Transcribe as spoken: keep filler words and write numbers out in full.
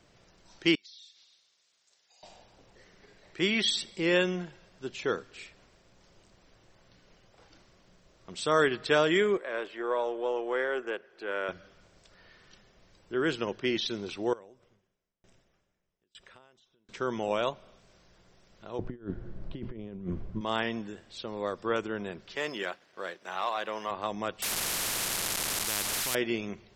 Peace. Peace in the church. I'm sorry to tell you, as you're all well aware, that uh, there is no peace in this world. It's constant turmoil. I hope you're keeping in mind some of our brethren in Kenya right now. I don't know how much that fighting